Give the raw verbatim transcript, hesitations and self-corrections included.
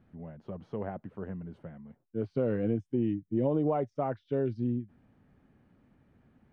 went. So I'm so happy for him and his family. Yes, sir. And it's the the only White Sox jersey